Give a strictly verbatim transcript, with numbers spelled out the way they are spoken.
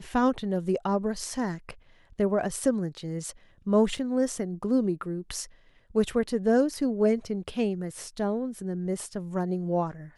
fountain of the Arbre Sec, there were assemblages, motionless and gloomy groups, which were to those who went and came as stones in the midst of running water.